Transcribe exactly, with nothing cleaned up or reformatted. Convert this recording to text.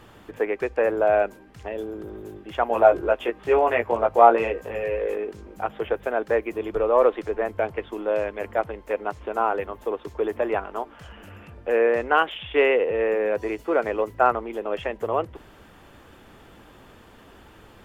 perché questa è, il, è il, diciamo, la, l'accezione con la quale eh, Associazione Alberghi del Libro d'Oro si presenta anche sul mercato internazionale, non solo su quello italiano. Eh, nasce eh, addirittura nel lontano millenovecentonovantuno